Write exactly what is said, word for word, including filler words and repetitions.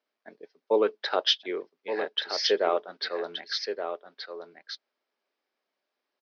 And if a bullet touched you, you had to sit out until the next sit out until the next